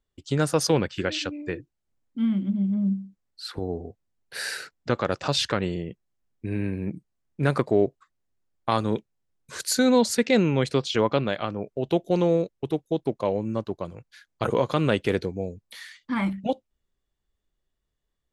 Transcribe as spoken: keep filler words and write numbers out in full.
できなさそうな気がしちゃって。うんうんうん。そう。だから確かに、うん、なんかこう、あの、普通の世間の人たちわかんない、あの、男の、男とか女とかの、あれわかんないけれども、はい。もっ